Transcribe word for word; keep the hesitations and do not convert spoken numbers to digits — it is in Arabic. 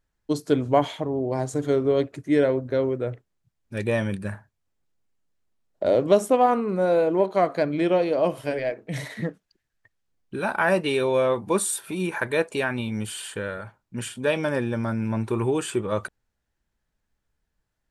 وسط البحر وهسافر دول كتيرة والجو ده. ده جامد ده. آه، بس طبعا آه، الواقع كان ليه رأي آخر يعني. لا عادي، هو بص في حاجات يعني مش مش دايما اللي ما منطلهوش يبقى